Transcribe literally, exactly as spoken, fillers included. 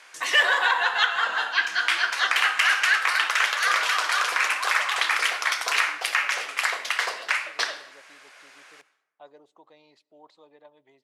अगर उसको कहीं स्पोर्ट्स वगैरह में भेज